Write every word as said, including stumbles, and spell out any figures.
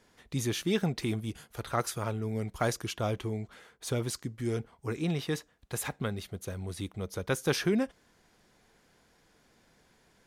Diese schweren Themen wie Vertragsverhandlungen, Preisgestaltung, Servicegebühren oder ähnliches, das hat man nicht mit seinem Musiknutzer. Das ist das Schöne.